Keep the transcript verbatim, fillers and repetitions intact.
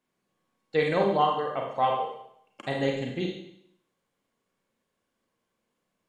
They're no longer a problem, and they can be.